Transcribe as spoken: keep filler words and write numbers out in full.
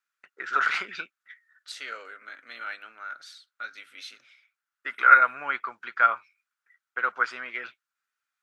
Es horrible. Sí, obvio, me, me imagino más, más difícil. Sí, claro, era muy complicado. Pero pues sí, Miguel.